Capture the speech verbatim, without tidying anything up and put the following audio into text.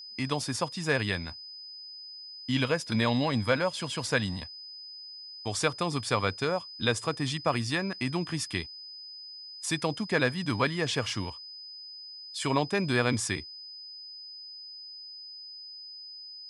et dans ses sorties aériennes. Il reste néanmoins une valeur sûre sur sa ligne. Pour certains observateurs, la stratégie parisienne est donc risquée. C'est en tout cas l'avis de Wally Acherchour. Sur l'antenne de R M C.